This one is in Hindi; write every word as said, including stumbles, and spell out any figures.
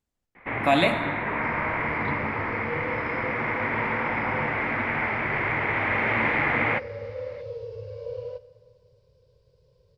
काले।